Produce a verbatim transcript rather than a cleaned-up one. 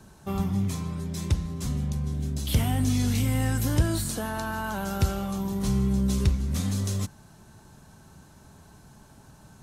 Can you hear the sound?